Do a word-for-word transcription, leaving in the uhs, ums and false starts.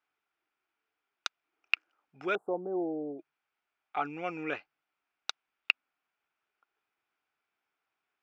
Bue someo anu-anu le.